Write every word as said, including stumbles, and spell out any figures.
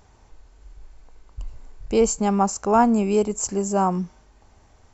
песня москва не верит слезам